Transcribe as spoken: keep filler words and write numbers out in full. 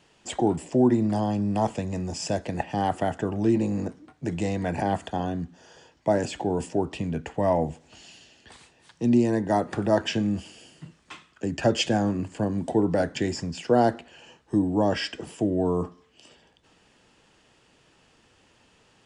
scored forty-nine nothing in the second half after leading the game at halftime by a score of fourteen to twelve. Indiana got production, a touchdown from quarterback Jason Strack, who rushed for